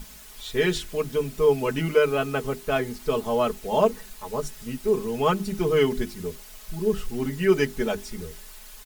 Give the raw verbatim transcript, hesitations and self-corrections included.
শেষ পর্যন্ত মডিউলার রান্নাঘরটা ইনস্টল হওয়ার পর আমার স্ত্রী তো রোমাঞ্চিত হয়ে উঠেছিল, পুরো স্বর্গীয় দেখতে লাগছিল।